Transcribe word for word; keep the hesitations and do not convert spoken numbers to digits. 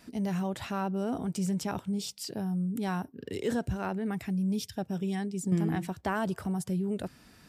in der Haut habe und die sind ja auch nicht ähm, ja irreparabel, man kann die nicht reparieren, die sind mhm. dann einfach da, die kommen aus der Jugend.